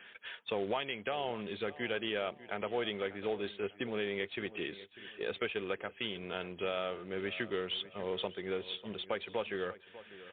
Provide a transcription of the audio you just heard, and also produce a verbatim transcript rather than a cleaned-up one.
So winding down is a good idea, and avoiding like these all these uh, stimulating activities, especially like caffeine and uh, maybe sugars or something that's on the spikes your blood sugar.